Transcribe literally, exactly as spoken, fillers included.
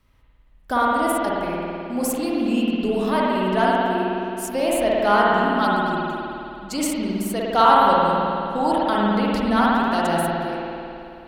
ਕਾਂਗਰਸ ਅਤੇ ਮੁਸਲਿਮ ਲੀਗ ਦੋਹਾਂ ਨੇ ਰਲ ਕੇ ਸਵੈ ਸਰਕਾਰ ਦੀ ਮੰਗ ਕੀਤੀ, ਜਿਸ ਨੂੰ ਸਰਕਾਰ ਵੱਲੋਂ ਹੋਰ ਅਣਡਿੱਠ ਨਾ ਕੀਤਾ ਜਾ ਸਕਿਆ।